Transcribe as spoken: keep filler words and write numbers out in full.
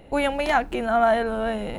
กูยังไม่อยากกินอะไรเลย